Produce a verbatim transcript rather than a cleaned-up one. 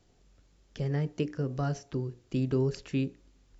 Can I Take A Bus to Dido Street